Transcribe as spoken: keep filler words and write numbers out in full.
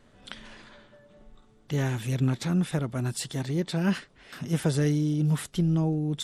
dia averina trano fiarabanantsika rehetra efa izay nofitininao